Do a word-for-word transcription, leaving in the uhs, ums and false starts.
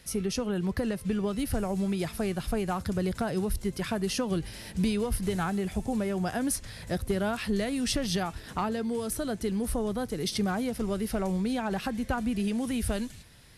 لشغل المكلف بالوظيفة العمومية حفيظ حفيظ عقب لقاء وفد اتحاد الشغل بوفد عن الحكومة يوم أمس. اقتراح لا يشجع على مواصلة المفاوضات الاجتماعية في الوظيفة العمومية على حد تعبيره، مضيفا